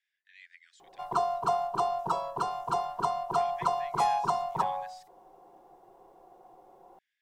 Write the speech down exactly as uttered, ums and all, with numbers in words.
anything else we talked about.